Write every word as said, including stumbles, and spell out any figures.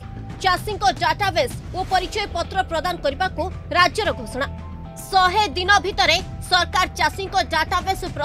चाषी डाटाबेस और परिचय पत्र प्रदान करने को राज्यर घोषणा सौ दिन भितर सरकार चाषी डाटाबेस